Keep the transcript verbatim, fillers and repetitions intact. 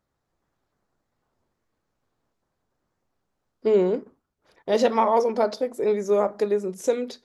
Mhm. Ja, ich habe mal auch so ein paar Tricks irgendwie so, habe gelesen, Zimt.